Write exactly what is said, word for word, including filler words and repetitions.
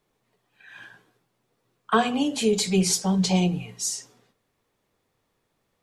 I need you to be spontaneous.